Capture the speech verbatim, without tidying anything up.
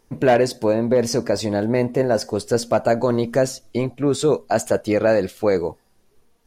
Ejemplares pueden verse ocasionalmente en las costas patagónicas, incluso hasta Tierra del Fuego.